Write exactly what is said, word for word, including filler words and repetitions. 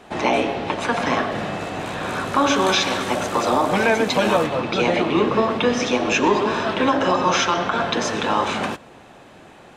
Play S F M. Bonjour chers exposants et visiteurs. Bienvenue au deuxième jour de la Euroshow à Düsseldorf.